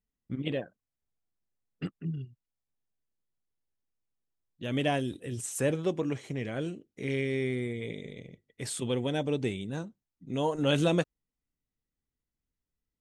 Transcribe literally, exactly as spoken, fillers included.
Mira, ya mira, el, el cerdo por lo general eh, es súper buena proteína. No, no es la